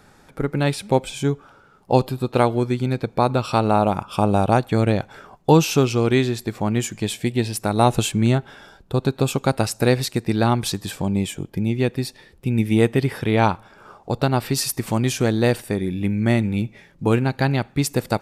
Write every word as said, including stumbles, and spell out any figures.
Πρέπει να έχεις υπόψη σου ότι το τραγούδι γίνεται πάντα χαλαρά, χαλαρά και ωραία. Όσο ζορίζεις τη φωνή σου και σφίγγεσαι στα λάθος σημεία, τότε τόσο καταστρέφεις και τη λάμψη της φωνής σου, την ίδια της την ιδιαίτερη χρειά. Όταν αφήσεις τη φωνή σου ελεύθερη, λυμμένη, μπορεί να κάνει απίστευτα